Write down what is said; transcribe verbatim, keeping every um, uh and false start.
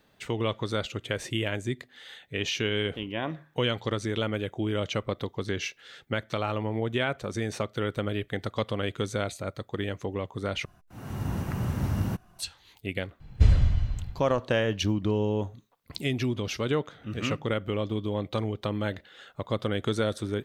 foglalkozást, hogyha ez hiányzik, és igen. olyankor azért lemegyek újra a csapatokhoz, és megtalálom a módját. Az én szakterületem egyébként a katonai közjárás, tehát akkor ilyen foglalkozások. Igen. Karate, judo. Én judós vagyok, uh-huh. és akkor ebből adódóan tanultam meg a katonai közjáráshoz,